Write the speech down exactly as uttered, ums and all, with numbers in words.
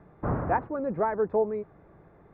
That's when the driver told me,